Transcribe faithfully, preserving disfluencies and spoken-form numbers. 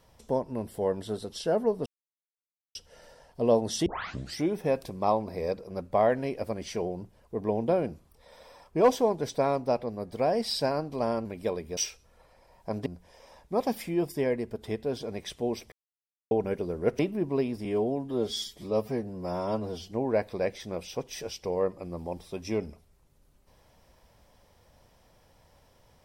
Bunting informs us that several of the along the sea from Shrewshead to Mallinhead and the barony of Inishowen were blown down. We also understand that on the dry sand land McGilligan and not a few of the early potatoes and exposed blown out of the root. Indeed, we believe the oldest living man has no recollection of such a storm in the month of June.